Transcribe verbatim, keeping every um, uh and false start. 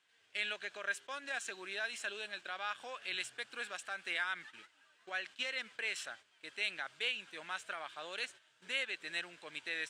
En lo que corresponde a seguridad y salud en el trabajo, el espectro es bastante amplio. Cualquier empresa que tenga veinte o más trabajadores debe tener un comité de